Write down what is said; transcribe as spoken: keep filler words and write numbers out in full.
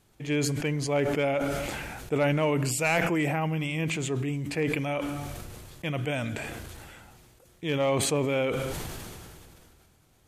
and things like that, that I know exactly how many inches are being taken up in a bend. You know, so that